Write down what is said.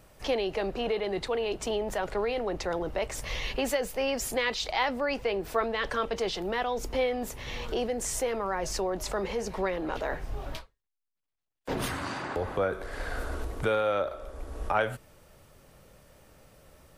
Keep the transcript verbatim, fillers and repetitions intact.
Kinney competed in the twenty eighteen South Korean Winter Olympics. He says thieves snatched everything from that competition, medals, pins, even samurai swords from his grandmother. But the I've